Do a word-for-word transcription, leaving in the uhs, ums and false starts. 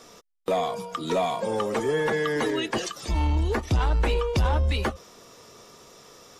Love, love. Oh, yeah. With the cool, poppy, poppy.